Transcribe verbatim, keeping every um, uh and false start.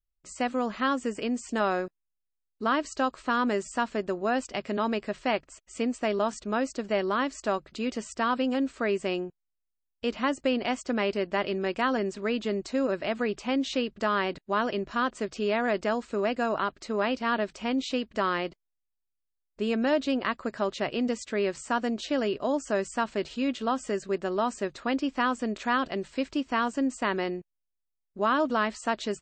several houses in snow. Livestock farmers suffered the worst economic effects, since they lost most of their livestock due to starving and freezing. It has been estimated that in Magallanes region two of every ten sheep died, while in parts of Tierra del Fuego up to eight out of ten sheep died. The emerging aquaculture industry of southern Chile also suffered huge losses, with the loss of twenty thousand trout and fifty thousand salmon. Wildlife such as